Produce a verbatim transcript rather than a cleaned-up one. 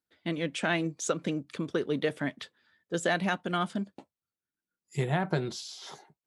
and you're trying something completely different. Does that happen often? It happens